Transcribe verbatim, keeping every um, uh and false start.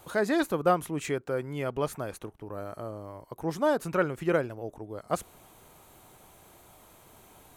хозяйства, в данном случае это не областная структура, а окружная, Центрального федерального округа, а